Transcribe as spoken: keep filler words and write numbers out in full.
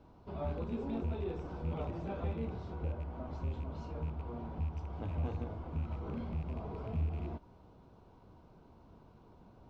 А, вот здесь место есть. Нельзя поверить сюда. Там слишком всех.